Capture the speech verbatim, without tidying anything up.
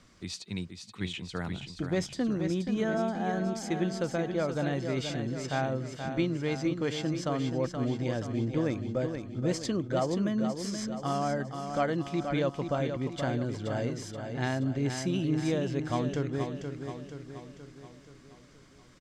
any questions around that? Western media and civil society organizations have been raising questions on what Modi has been doing, but Western governments are currently preoccupied with China's rise, and they see India as a counterweight.